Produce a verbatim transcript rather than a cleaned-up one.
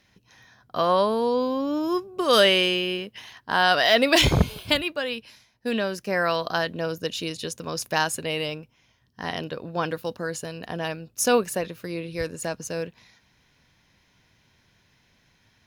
Oh boy. Um, anybody anybody who knows Carol uh, knows that she is just the most fascinating and wonderful person, and I'm so excited for you to hear this episode.